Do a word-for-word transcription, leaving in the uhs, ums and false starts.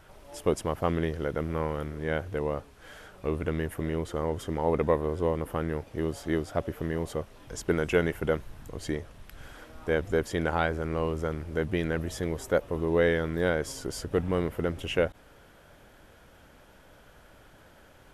Spoke to my family, let them know, and yeah, they were over the moon for me also. Obviously my older brother as well, Nathaniel, he was he was happy for me also. It's been a journey for them, obviously. They've, they've seen the highs and lows, and they've been every single step of the way, and yeah, it's, it's a good moment for them to share.